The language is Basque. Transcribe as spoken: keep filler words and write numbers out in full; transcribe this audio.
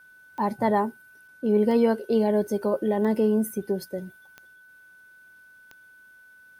Hartara, ibilgailuak igarotzeko lanak egin zituzten.